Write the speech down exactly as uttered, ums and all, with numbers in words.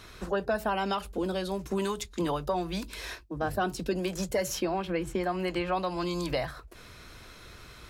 Je ne pourrais pas faire la marche pour une raison ou pour une autre qui n'aurait pas envie. On va faire un petit peu de méditation. Je vais essayer d'emmener les gens dans mon univers.